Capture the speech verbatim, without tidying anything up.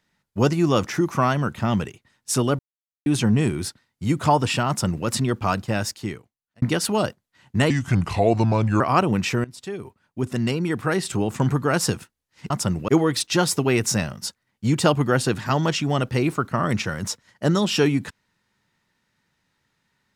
Whether you love true crime or comedy, celebrity news or news, you call the shots on what's in your podcast queue. And guess what? Now you can call them on your auto insurance too with the Name Your Price tool from Progressive. It works just the way it sounds. You tell Progressive how much you want to pay for car insurance, and they'll show you.